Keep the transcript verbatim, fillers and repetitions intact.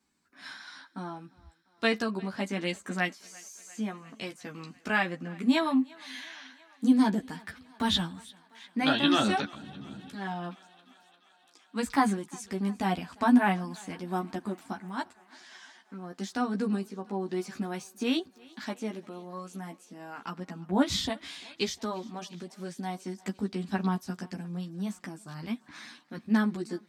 Ам, по итогу мы хотели сказать всем этим праведным гневом: не надо так, пожалуйста. На Да, не этом надо все. так. Высказывайтесь в комментариях, понравился ли вам такой формат. Вот, и что вы думаете по поводу этих новостей? Хотели бы вы узнать э, об этом больше? И что, может быть, вы знаете какую-то информацию, о которой мы не сказали? Вот нам будет